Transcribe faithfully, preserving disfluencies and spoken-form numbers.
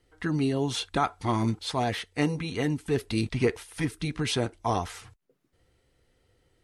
meals.com slash NBN50 to get fifty percent off.